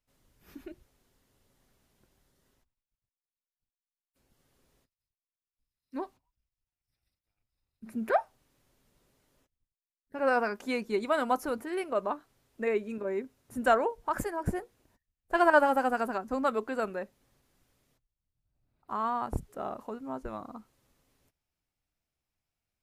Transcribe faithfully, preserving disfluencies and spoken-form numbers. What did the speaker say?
어? 진짜? 잠깐, 잠깐, 잠깐, 기회, 기회. 이번에 못 맞추면 틀린 거다. 내가 이긴 거임. 진짜로? 확신, 확신? 잠깐, 잠깐, 잠깐, 잠깐, 잠깐, 잠깐. 정답 몇 글자인데? 아, 진짜. 거짓말 하지 마.